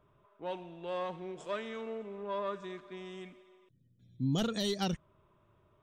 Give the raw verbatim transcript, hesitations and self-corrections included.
والله خير الرازقين. mar ay